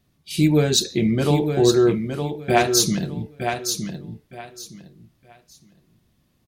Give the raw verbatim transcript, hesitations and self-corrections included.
He was a middle was order a middle batsman, order batsman, batsman, batsman, batsman.